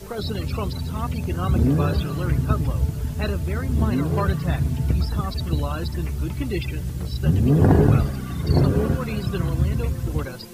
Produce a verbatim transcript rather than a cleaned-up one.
President Trump's top economic advisor, Larry Kudlow, had a very minor heart attack. He's hospitalized in good condition and said to be doing well. Authorities in Orlando, Florida